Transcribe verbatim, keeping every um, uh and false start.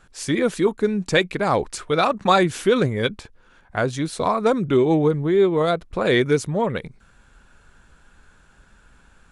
See if you can take it out without my filling it, as you saw them do when we were at play this morning."